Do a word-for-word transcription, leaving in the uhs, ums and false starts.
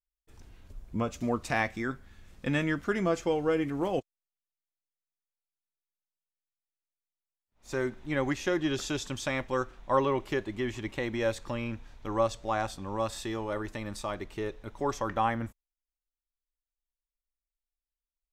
much more tackier, and then you're pretty much well ready to roll. So, you know, we showed you the system sampler, our little kit that gives you the K B S clean, the rust blast, and the rust seal, everything inside the kit. Of course, our diamond